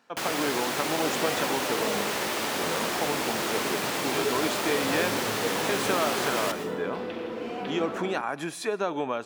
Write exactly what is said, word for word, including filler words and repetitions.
팔구일공 단문은 오십 원, 장문 백 원, 콩은 공짜고요. 오늘 노이스데이의 캐세라 세라인데요. 이 열풍이 아주 세다고 말씀.